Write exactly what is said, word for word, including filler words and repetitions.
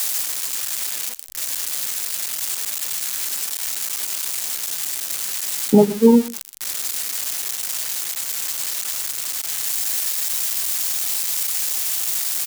مظبوط.